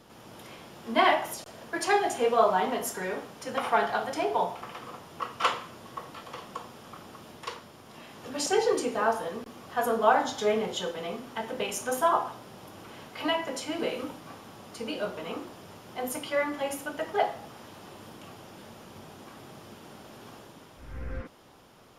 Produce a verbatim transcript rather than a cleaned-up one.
Next, return the table alignment screw to the front of the table. The Precision two thousand has a large drainage opening at the base of the saw. Connect the tubing to the opening and secure in place with the clip.